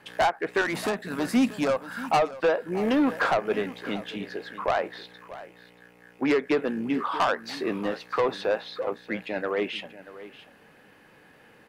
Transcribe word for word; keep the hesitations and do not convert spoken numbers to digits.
chapter thirty-six of Ezekiel, of the new covenant in Jesus Christ. We are given new hearts in this process of regeneration.